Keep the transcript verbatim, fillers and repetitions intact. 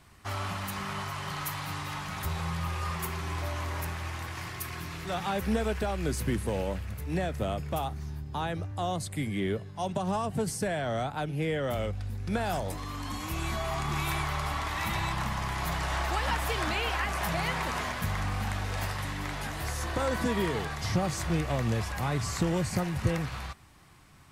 Look, I've never done this before, never, but I'm asking you, on behalf of Sarah and Hero, Mel. Well, that's in me, ask him. Both of you. Trust me on this, I saw something